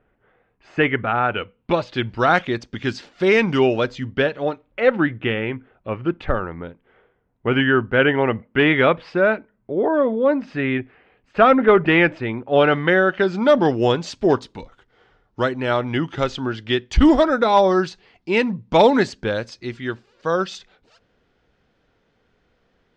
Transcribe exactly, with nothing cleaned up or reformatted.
Say goodbye to busted brackets because FanDuel lets you bet on every game of the tournament. Whether you're betting on a big upset or a one seed, it's time to go dancing on America's number one sportsbook. Right now, new customers get two hundred dollars in bonus bets if your first